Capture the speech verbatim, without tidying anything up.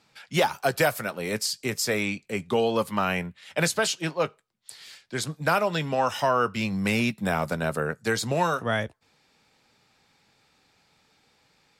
Yeah, uh, definitely. It's it's a a goal of mine. And especially, look, there's not only more horror being made now than ever, there's more. Right.